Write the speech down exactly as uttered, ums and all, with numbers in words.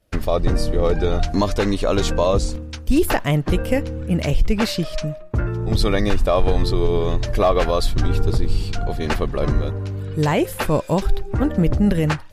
Im Fahrdienst wie heute macht eigentlich alles Spaß. Tiefe Einblicke in echte Geschichten. Umso länger ich da war, umso klarer war es für mich, dass ich auf jeden Fall bleiben werde. Live vor Ort und mittendrin.